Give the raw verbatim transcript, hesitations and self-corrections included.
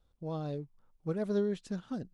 Why, whatever there is to hunt.